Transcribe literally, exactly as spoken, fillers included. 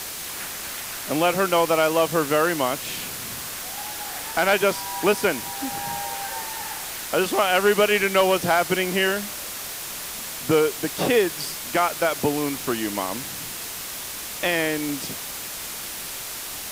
and let her know that I love her very much. And I just, listen, I just want everybody to know what's happening here. The, the kids got that balloon for you, Mom. And